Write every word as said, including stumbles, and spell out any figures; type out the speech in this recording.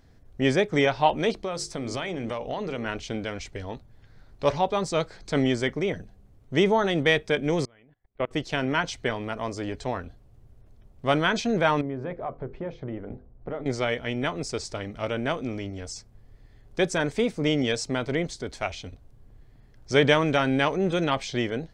Musically helpt nicht bloß zum Sein, wo andere Menschen dann spielen, dort helpt uns auch zum Musik lernen. Wir wollen ein bisschen nur sein, dort wir können mitspielen mit unseren Gitarren. Wenn Menschen wollen Musik auf Papier schreiben, brauchen sie ein Notensystem oder Notenlinien. Das sind fünf Linien mit Reimstuttfächen. Sie tun dann Noten abschreiben